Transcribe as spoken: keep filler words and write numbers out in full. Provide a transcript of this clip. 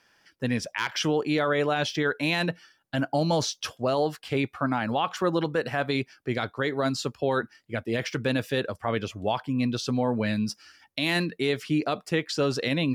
than his actual E R A last year, and an almost twelve K per nine. Walks were a little bit heavy, but you got great run support. You got the extra benefit of probably just walking into some more wins. And if he upticks those innings